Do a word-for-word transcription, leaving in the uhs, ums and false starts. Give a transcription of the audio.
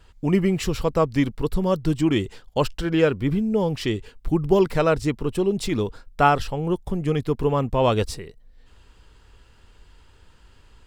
ঊনবিংশ শতাব্দীর প্রথমার্ধ জুড়ে অস্ট্রেলিয়ার বিভিন্ন অংশে ফুটবল খেলার যে প্রচলন ছিল, তার সংরক্ষণজনিত প্রমাণ পাওয়া গেছে।